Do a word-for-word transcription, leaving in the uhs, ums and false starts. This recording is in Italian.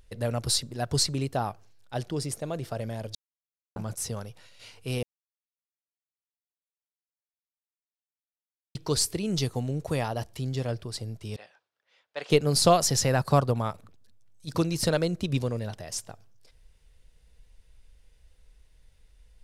e dai una possi- la possibilità al tuo sistema di fare emergere informazioni e ti costringe comunque ad attingere al tuo sentire, perché non so se sei d'accordo, ma i condizionamenti vivono nella testa.